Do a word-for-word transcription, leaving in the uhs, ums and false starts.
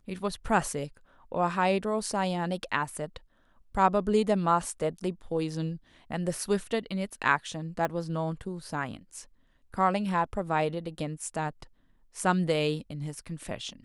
It was prussic, or hydrocyanic acid, probably the most deadly poison and the swiftest in its action that was known to science. Carling had provided against that some day in his confession.